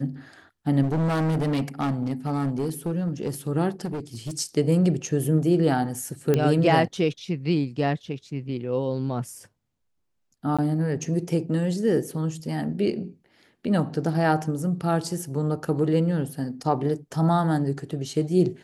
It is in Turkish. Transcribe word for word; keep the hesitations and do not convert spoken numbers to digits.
Hani bunlar ne demek anne falan diye soruyormuş. E sorar tabii ki. Hiç dediğin gibi çözüm değil yani. Sıfır Ya diyeyim de. gerçekçi değil, gerçekçi değil, o olmaz. Aynen öyle. Çünkü teknoloji de sonuçta yani bir bir noktada hayatımızın parçası. Bunu da kabulleniyoruz. Hani tablet tamamen de kötü bir şey değil.